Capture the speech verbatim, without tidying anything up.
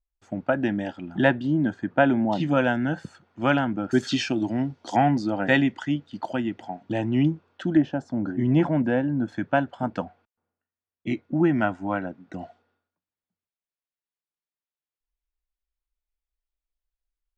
font pas des merles. L'habit ne fait pas le moine. Qui vole un œuf, vole un bœuf. Petit chaudron, grandes oreilles. Tel est pris qui croyait prendre. La nuit, tous les chats sont gris. Une hirondelle ne fait pas le printemps. Et où est ma voix là-dedans ?